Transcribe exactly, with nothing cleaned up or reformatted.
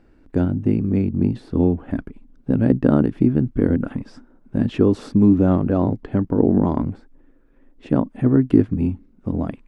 God, they made me so happy that I doubt if even paradise, that shall smooth out all temporal wrongs, shall ever give me the like.